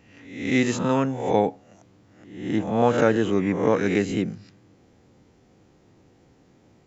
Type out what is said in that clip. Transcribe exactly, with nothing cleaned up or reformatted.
it is known for if more charges will be brought against him